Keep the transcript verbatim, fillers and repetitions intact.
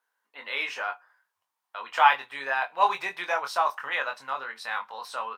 in Asia. Uh, we tried to do that. Well, we did do that with South Korea. That's another example. So